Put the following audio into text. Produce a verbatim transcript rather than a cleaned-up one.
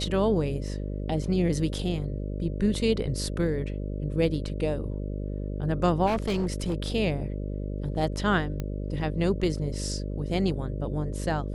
should always, as near as we can, be booted and spurred and ready to go. And above all things take care, at that time, to have no business with anyone but oneself.